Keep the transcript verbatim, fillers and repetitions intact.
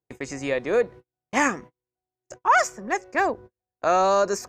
fishes here, dude. Damn. It's awesome. Let's go. Uh, the